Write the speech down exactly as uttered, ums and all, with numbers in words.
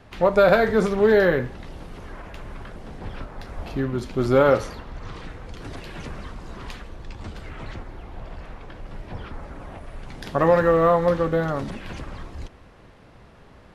What the heck? This is weird. Cube is possessed. I don't want to go. I don't want to go down.